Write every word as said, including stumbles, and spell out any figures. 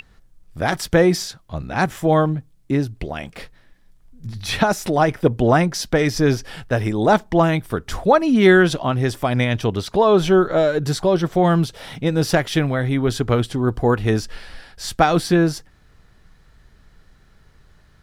That space on that form is blank. Just like the blank spaces that he left blank for twenty years on his financial disclosure uh, disclosure forms in the section where he was supposed to report his spouse's